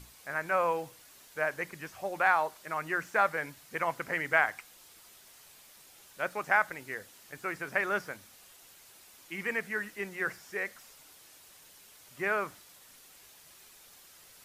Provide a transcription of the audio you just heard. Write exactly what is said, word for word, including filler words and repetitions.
and I know that they could just hold out, and on year seven, they don't have to pay me back. That's what's happening here. And so he says, hey, listen, even if you're in year six, give